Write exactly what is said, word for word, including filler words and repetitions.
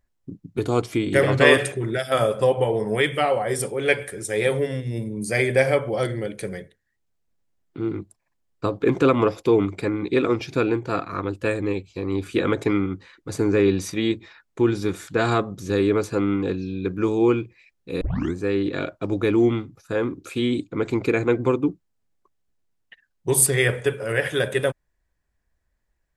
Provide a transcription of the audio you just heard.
بتقعد فيه يعتبر. كامبات كلها طابع ونويبع، وعايز اقول لك زيهم زي دهب واجمل كمان. مم. طب انت لما رحتهم كان ايه الانشطه اللي انت عملتها هناك؟ يعني في اماكن مثلا زي الثري بولز في دهب، زي مثلا البلو هول، آه، زي ابو جالوم، فاهم؟ في اماكن كده هناك برضو. بص، هي بتبقى رحله كده